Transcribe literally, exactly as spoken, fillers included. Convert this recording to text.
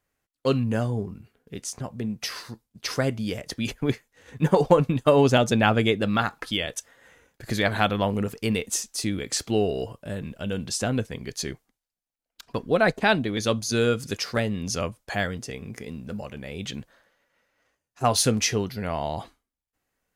unknown. It's not been tr- tread yet. We, we no one knows how to navigate the map yet, because we haven't had long enough in it to explore and, and understand a thing or two. But what I can do is observe the trends of parenting in the modern age and how some children are